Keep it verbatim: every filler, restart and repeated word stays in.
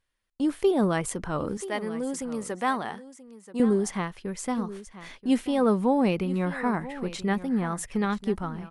You feel, I suppose, that in losing Isabella, you lose half yourself. You feel a void in your heart which nothing else can occupy.